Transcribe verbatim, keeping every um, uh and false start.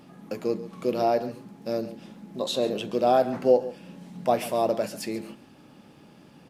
a good good hiding, and I'm not saying it was a good hiding, but by far a better team.